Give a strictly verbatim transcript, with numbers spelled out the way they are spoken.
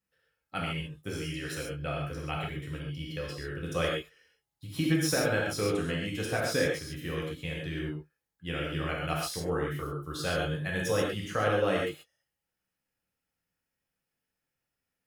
I mean, this is easier said than done 'cause I'm not gonna go too many details here, but it's like, you keep it seven episodes or maybe you just have six if you feel like you can't do you know, you don't have enough story for for seven, and it's like you try to, like